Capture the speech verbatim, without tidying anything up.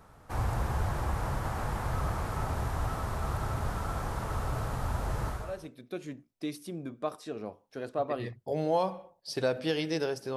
Voilà, c'est que toi, tu t'estimes de partir, genre. Tu restes pas à Paris. Et pour moi, c'est la pire idée de rester dans